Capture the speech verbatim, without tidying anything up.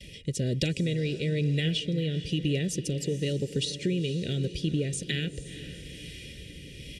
It's a documentary airing nationally on P B S. It's also available for streaming on the P B S app.